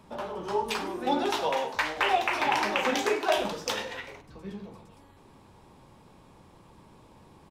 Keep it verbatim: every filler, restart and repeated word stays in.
本当ですか？きれいきれい。それ正解なんですか？食べるのかな？